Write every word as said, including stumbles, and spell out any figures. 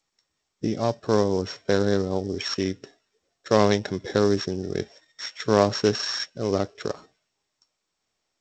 The opera was very well received, drawing comparisons with Strauss's Elektra.